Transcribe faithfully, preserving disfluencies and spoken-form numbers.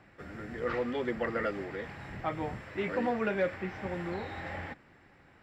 Le rondeau des Bords de l'Adour. Eh. Ah bon? Et ouais. Comment vous l'avez appris ce rondeau?